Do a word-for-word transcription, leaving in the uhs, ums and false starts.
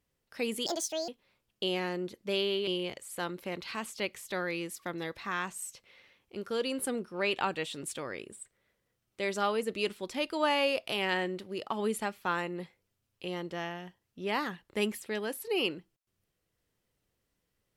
crazy industry, and they some fantastic stories from their past, including some great audition stories. There's always a beautiful takeaway, and we always have fun. And uh, yeah, thanks for listening.